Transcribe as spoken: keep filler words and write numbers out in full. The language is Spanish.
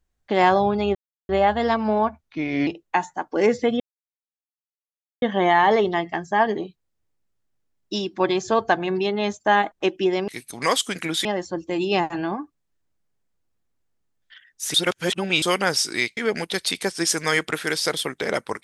creado una idea del amor que hasta puede ser irreal e inalcanzable. Y por eso también viene esta epidemia que conozco inclusive de soltería, ¿no? Sí, pero pues, no, mis zonas, eh, muchas chicas dicen, no, yo prefiero estar soltera porque